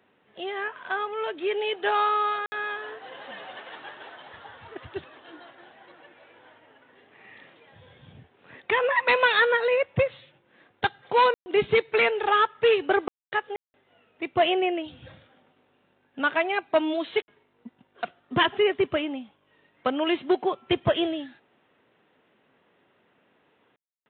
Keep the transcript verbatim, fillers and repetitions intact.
Ya Allah, gini dong. Karena memang analitis, tekun, disiplin, rapi, berbakat nih. Tipe ini nih. Makanya pemusik pasti tipe ini. Penulis buku tipe ini.